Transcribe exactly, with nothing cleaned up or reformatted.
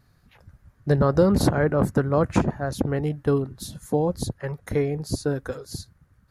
The northern side of the loch has many dunes, forts and cairn circles.